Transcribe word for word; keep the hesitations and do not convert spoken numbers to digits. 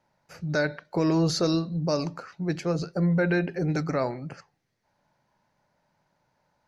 That colossal bulk which was embedded in the ground.